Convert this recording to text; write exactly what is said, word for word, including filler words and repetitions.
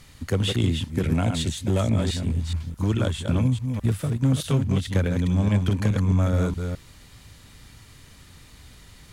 Comme și cârnați și slană și gulaș, nu? Eu fac non-stop mișcare în momentul în care mă